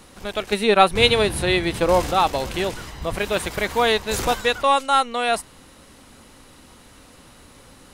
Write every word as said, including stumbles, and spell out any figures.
Ну и только Зи разменивается, и ветерок, да, балкил. Но Фридосик приходит из-под бетона, но и